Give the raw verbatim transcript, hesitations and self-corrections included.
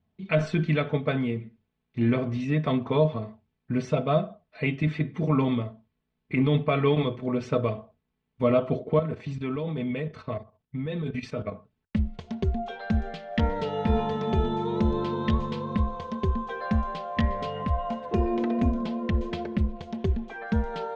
à ceux qui l'accompagnaient. Il leur disait encore: le sabbat a été fait pour l'homme, et non pas l'homme pour le sabbat. Voilà pourquoi le Fils de l'homme est maître même du sabbat.